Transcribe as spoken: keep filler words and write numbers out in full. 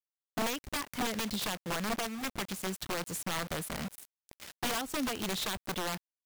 Make that commitment to shop one in five of your purchases towards a small business. We also invite you to shop the direct